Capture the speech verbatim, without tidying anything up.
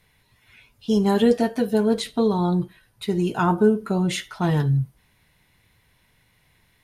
He noted that the village belonged to the Abu Ghosh clan.